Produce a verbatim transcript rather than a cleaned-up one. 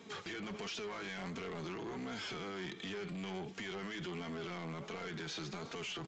Jedno poštovanje jedan prema drugome, jednu piramidu namjeravam napraviti gdje se zna točno